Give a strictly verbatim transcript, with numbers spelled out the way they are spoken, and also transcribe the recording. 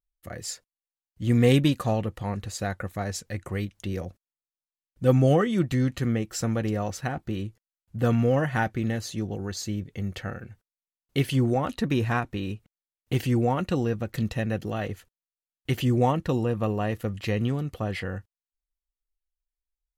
sacrifice. You may be called upon to sacrifice a great deal. The more you do to make somebody else happy, the more happiness you will receive in turn. If you want to be happy, if you want to live a contented life, if you want to live a life of genuine pleasure,